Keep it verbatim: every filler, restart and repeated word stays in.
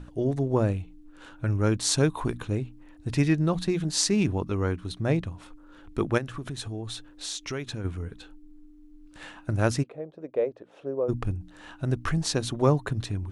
all the way, and rode so quickly that he did not even see what the road was made of, but went with his horse straight over it. And as he came to the gate it flew open, and the princess welcomed him with